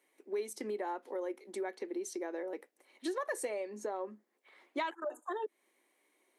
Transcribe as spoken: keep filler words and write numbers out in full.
ways to meet up or like do activities together. Like it's just not the same. So yeah, so it's kind of